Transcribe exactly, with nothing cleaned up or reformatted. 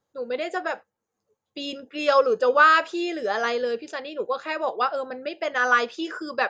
หนูไม่ได้จะแบบปีนเกลียวหรือจะว่าพี่หรืออะไรเลยพี่ซันนี่หนูก็แค่บอกว่าเออมันไม่เป็นอะไรพี่คือแบบ